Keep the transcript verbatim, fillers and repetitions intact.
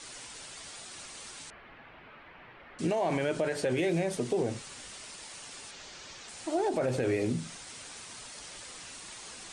No, a mí me parece bien eso, tú ves. A mí me parece bien.